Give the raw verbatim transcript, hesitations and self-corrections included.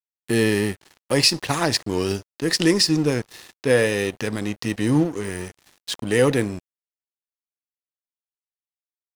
øh, og eksemplarisk måde. Det er ikke så længe siden, da, da, da man i D B U øh, skulle lave den